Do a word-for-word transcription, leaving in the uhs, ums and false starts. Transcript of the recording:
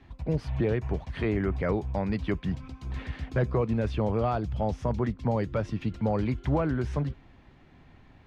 conspiré pour créer le chaos en Éthiopie. La coordination rurale prend symboliquement et pacifiquement l'étoile. Le syndicat